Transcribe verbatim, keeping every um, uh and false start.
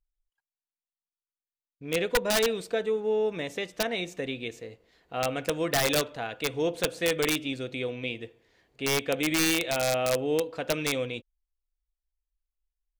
मेरे को भाई उसका जो वो मैसेज था ना इस तरीके से, अ, मतलब वो डायलॉग था कि होप सबसे बड़ी चीज़ होती है, उम्मीद, कि कभी भी अ, वो ख़त्म नहीं होनी।